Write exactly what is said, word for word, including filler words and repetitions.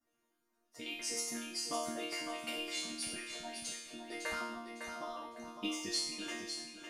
The existence of these locations which become is disputed.